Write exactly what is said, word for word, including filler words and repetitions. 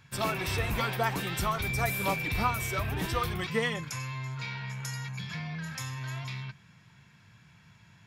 Time machine, go back in time and take them off your past self and enjoy them again.